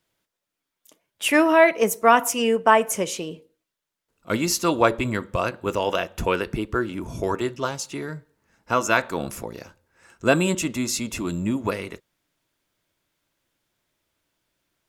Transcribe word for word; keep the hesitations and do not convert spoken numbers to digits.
True Heart is brought to you by Tushy. Are you still wiping your butt with all that toilet paper you hoarded last year? How's that going for you? Let me introduce you to a new way to